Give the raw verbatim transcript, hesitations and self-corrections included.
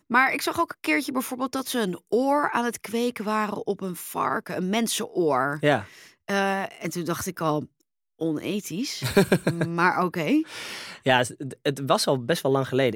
Maar ik zag ook een keertje bijvoorbeeld dat ze een oor aan het kweken waren op een varken, een mensenoor. Ja. Uh, en toen dacht ik al, onethisch, maar oké. Okay. Ja, het, het was al best wel lang geleden.